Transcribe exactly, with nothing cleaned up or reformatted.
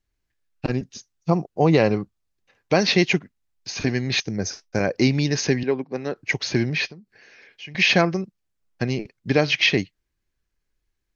Hani tam o yani. Ben şey çok sevinmiştim mesela. Amy ile sevgili olduklarına çok sevinmiştim. Çünkü Sheldon hani birazcık şey,